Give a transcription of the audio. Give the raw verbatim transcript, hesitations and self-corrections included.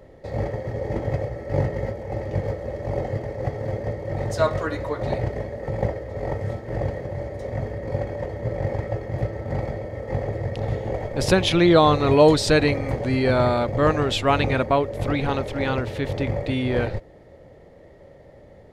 It's up pretty quickly. Essentially on a low setting, the uh, burner is running at about three hundred, three hundred fifty uh,